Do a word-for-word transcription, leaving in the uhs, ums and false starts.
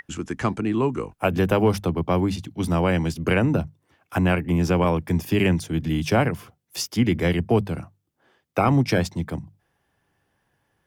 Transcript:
with the company logo. А для того, чтобы повысить узнаваемость бренда, она организовала конференцию для эйч ар-ов в стиле Гарри Поттера. Там участникам